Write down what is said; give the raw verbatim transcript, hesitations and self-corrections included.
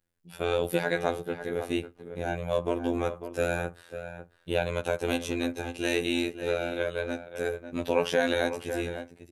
ف... وفي حاجات على فكرة بتبقى فيه، يعني ما برضو ما ت... يعني ما تعتمدش ان انت هتلاقي آه، اعلانات مترشحة، اعلانات كتير.